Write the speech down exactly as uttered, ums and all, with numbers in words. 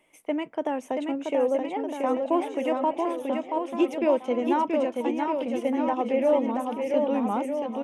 İstemek kadar saçma bir şey olabilir mi? Sen koskoca patronsun. Git bir otele, ne yapacaksın, ne yapacaksın? Senin de haberi olmaz, kimse duymaz.